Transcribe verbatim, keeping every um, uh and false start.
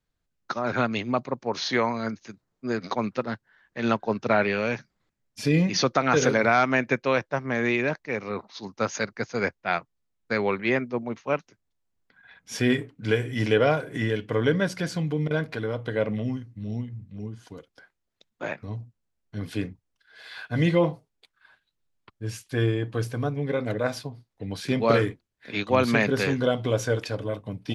con la misma proporción en, en, contra, en lo contrario, ¿eh? Sí, Hizo tan pero aceleradamente todas estas medidas que resulta ser que se está devolviendo muy fuerte. sí, le- y le va, y el problema es que es un boomerang que le va a pegar muy, muy, muy fuerte, Bueno, ¿no? En fin. Amigo, este, pues te mando un gran abrazo. Como igual, siempre, como siempre es un igualmente, gran placer charlar contigo.